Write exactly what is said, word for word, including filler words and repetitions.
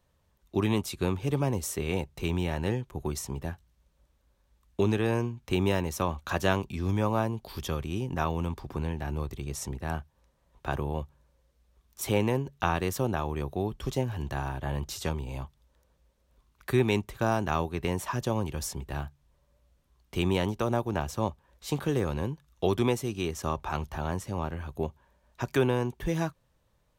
우리는 지금 헤르만 헤세의 데미안을 보고 있습니다. 오늘은 데미안에서 가장 유명한 구절이 나오는 부분을 나누어 드리겠습니다. 바로 새는 알에서 나오려고 투쟁한다 라는 지점이에요. 그 멘트가 나오게 된 사정은 이렇습니다. 데미안이 떠나고 나서 싱클레어는 어둠의 세계에서 방탕한 생활을 하고 학교는 퇴학,